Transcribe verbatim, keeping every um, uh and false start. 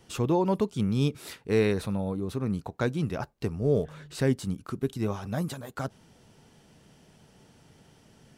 初動の時に、えー、その要するに国会議員であっても被災地に行くべきではないんじゃないか